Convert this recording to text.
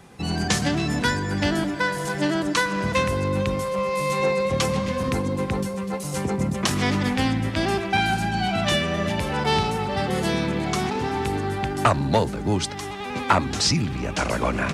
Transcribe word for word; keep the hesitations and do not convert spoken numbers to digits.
Amb molt de gust, amb Sílvia Tarragona.